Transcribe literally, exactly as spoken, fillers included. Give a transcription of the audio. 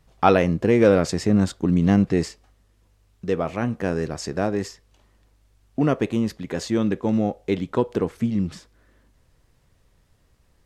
a la entrega de las escenas culminantes de Barranca de las Edades, una pequeña explicación de cómo Helicóptero Films